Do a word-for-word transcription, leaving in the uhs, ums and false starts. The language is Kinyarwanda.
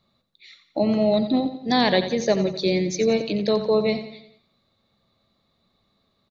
umuntu naragiza mugenzi we indogobe